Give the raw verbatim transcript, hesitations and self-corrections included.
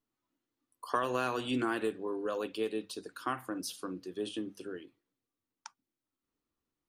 Carlisle United were relegated to the Conference from Division Three.